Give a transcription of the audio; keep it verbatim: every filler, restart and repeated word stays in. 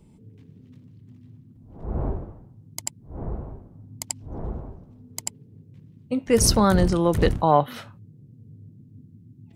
I think this one is a little bit off.